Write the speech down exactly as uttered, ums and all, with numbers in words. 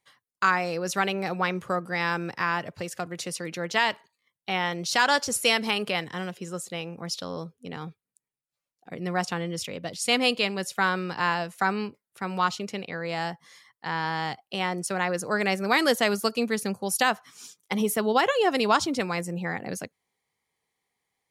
I was running a wine program at a place called Rotisserie Georgette. And shout out to Sam Hankin. I don't know if he's listening or still, you know, in the restaurant industry, but Sam Hankin was from uh, from from Washington area. Uh, and so when I was organizing the wine list, I was looking for some cool stuff. And he said, well, why don't you have any Washington wines in here? And I was like,